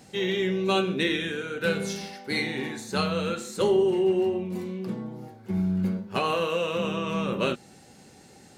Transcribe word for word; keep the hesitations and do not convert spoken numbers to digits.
I maneres spisa som